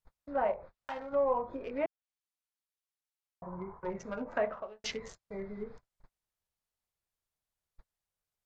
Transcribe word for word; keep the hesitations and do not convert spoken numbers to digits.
Like, I don't know, okay, if you're replacement psychologist, maybe.